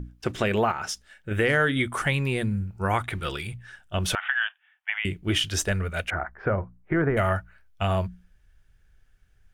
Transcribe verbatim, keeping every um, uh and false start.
to play last. Their Ukrainian rockabilly. Um, so I figured maybe we should just end with that track. So here they are. Um,